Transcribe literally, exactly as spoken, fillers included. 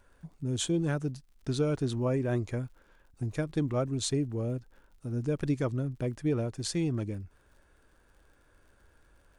No sooner had the deserters weighed anchor than Captain Blood received word that the Deputy Governor begged to be allowed to see him again.